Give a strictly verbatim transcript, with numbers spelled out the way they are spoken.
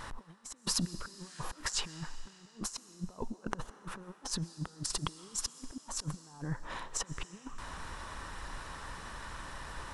Well, he seems to be pretty well fixed here, and I don't see but what the thing for the rest of you birds to do is to make the best of the matter," said Peter.